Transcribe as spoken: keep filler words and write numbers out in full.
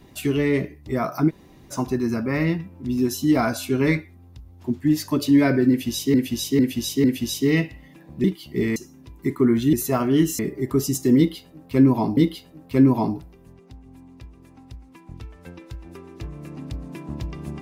assurer et à améliorer la santé des abeilles vise aussi à assurer qu'on puisse continuer à bénéficier, bénéficier, bénéficier, bénéficier des et écologie, des services écosystémiques qu'elles nous rendent, qu'elles nous rendent.